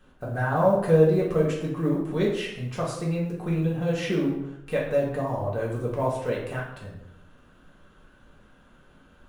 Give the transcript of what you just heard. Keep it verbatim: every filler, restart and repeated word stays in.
And now Curdie approached the group which, entrusting in the Queen and her shoe, kept their guard over the prostrate captain.